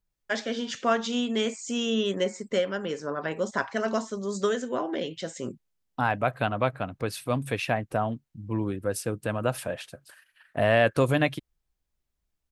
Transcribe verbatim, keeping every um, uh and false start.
Acho que a gente pode ir nesse, nesse tema mesmo. Ela vai gostar, porque ela gosta dos dois igualmente, assim. Ah, é bacana, bacana. Pois vamos fechar então. Blues vai ser o tema da festa. É, tô vendo aqui